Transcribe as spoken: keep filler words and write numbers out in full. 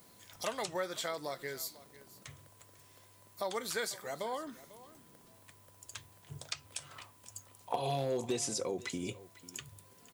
I don't know where the child lock is. Oh, what is this? Grab arm? Oh, this is O P.